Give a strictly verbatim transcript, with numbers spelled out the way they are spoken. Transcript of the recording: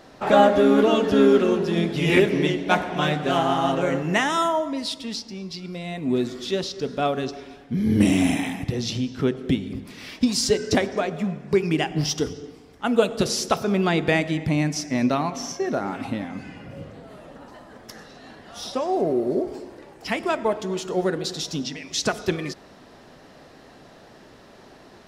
Cock-a-doodle-doodle-doo, give me back my dollar. Now Mister Stingy Man was just about as mad as he could be. He said, Tightwad, you bring me that rooster. I'm going to stuff him in my baggy pants and I'll sit on him. So, Tightwad brought the rooster over to Mister Stingy Man, who stuffed him in his